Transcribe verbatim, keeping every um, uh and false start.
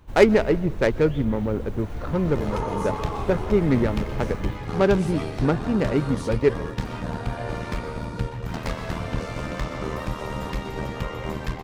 ꯑꯩꯅ ꯑꯩꯒꯤ ꯁꯥꯏꯀꯜꯒꯤ ꯃꯃꯜ ꯑꯗꯨ ꯈꯪꯂꯕ ꯃꯇꯝꯗ ꯇꯁꯦꯡꯅ ꯌꯥꯝꯅ ꯊꯥꯒꯠꯂꯤ ꯃꯔꯝꯗꯤ ꯃꯁꯤꯅ ꯑꯩꯒꯤ ꯕꯖꯦꯠ